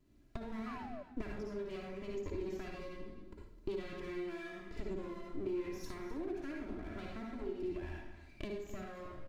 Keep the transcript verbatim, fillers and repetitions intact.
That was one of the other things that we decided, you know, during our pivotal New Year's talk. We want to travel more. Like, how can we do that? And so